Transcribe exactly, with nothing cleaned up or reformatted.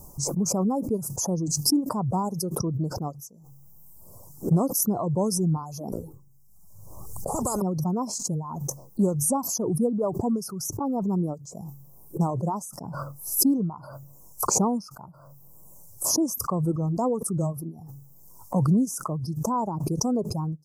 musiał najpierw przeżyć kilka bardzo trudnych nocy. Nocne obozy marzeń. Kuba miał dwanaście lat i od zawsze uwielbiał pomysł spania w namiocie. Na obrazkach, w filmach, w książkach. Wszystko wyglądało cudownie. Ognisko, gitara, pieczone pianki.